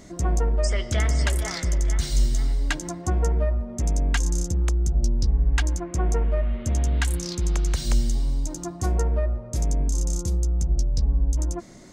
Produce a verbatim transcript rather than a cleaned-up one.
So dance, so dance.